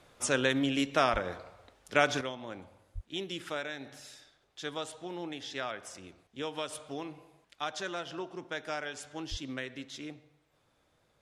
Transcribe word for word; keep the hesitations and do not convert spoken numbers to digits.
Forțele militare, dragi români, indiferent ce vă spun unii și alții, eu vă spun același lucru pe care îl spun și medicii,